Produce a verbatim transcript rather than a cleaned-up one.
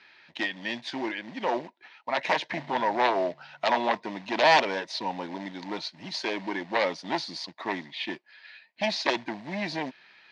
getting into it. And, you know, when I catch people on a roll, I don't want them to get out of that. So I'm like, let me just listen. He said what it was, and this is some crazy shit. He said the reason